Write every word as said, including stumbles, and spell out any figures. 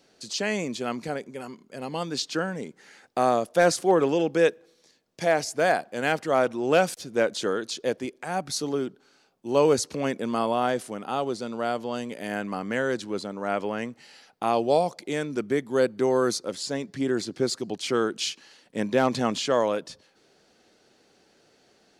to change, and I'm kind of and I'm, and I'm on this journey. Uh, fast forward a little bit past that, and after I'd left that church at the absolute lowest point in my life when I was unraveling and my marriage was unraveling, I walk in the big red doors of Saint Peter's Episcopal Church in downtown Charlotte,